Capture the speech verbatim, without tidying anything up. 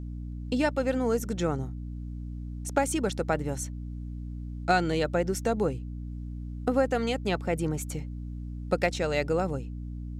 Я повернулась к Джону. «Спасибо, что подвез. «Анна, я пойду с тобой». «В этом нет необходимости», — покачала я головой.